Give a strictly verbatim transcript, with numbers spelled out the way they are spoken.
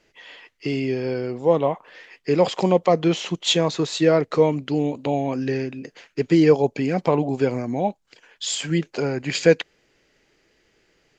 Et euh, voilà. Et lorsqu'on n'a pas de soutien social comme dans, dans les, les pays européens par le gouvernement, suite euh, du fait